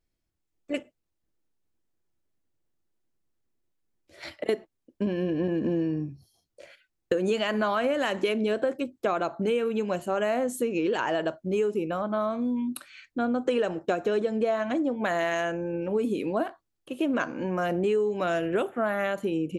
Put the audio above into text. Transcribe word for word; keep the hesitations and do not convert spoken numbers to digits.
で、ê, ừ, ừ, ừ. Tự nhiên anh nói ấy làm cho em nhớ tới cái trò đập niêu, nhưng mà sau đó suy nghĩ lại là đập niêu thì nó nó nó nó tuy là một trò chơi dân gian ấy nhưng mà nguy hiểm quá. Cái cái mạnh mà niêu mà rớt ra thì thì